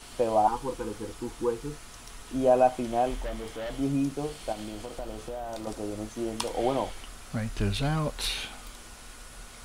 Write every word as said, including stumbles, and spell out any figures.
te va a fortalecer tus huesos y a la final, cuando seas viejito, también fortalece a lo que viene siendo, o bueno, write those out.